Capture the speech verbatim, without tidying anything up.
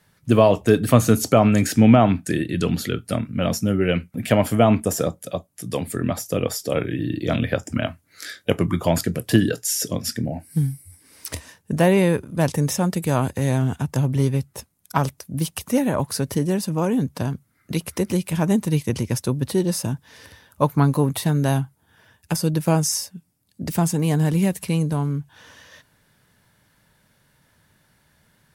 det var alltid, det fanns ett spänningsmoment i, i domsluten, medan nu är det, kan man förvänta sig att, att de för det mesta röstar i enlighet med Republikanska partiets önskemål. Mm. Det där är ju väldigt intressant tycker jag, eh, att det har blivit allt viktigare också. Tidigare så var det inte riktigt lika, hade inte riktigt lika stor betydelse. Och man godkände, alltså det fanns, det fanns en enhällighet kring de